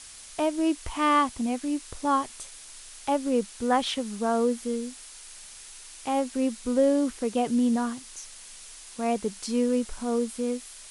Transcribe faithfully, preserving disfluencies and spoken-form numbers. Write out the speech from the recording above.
every path and every plot, every blush of roses, every blue forget-me-not, where the dew reposes.